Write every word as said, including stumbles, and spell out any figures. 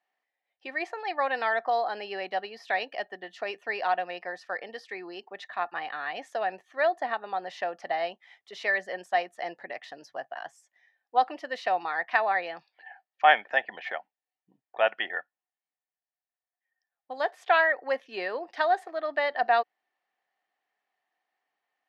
He recently wrote an article on the U A W strike at the Detroit three Automakers for Industry Week, which caught my eye, so I'm thrilled to have him on the show today to share his insights and predictions with us. Welcome to the show, Mark. How are you? Fine, thank you, Michelle. Glad to be here. Well, let's start with you. Tell us a little bit about